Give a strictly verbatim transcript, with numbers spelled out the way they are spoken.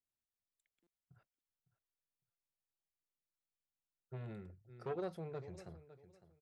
음, 그거보다 조금 더 괜찮아.